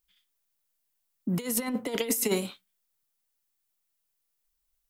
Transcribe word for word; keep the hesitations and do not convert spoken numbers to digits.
Désintéressé.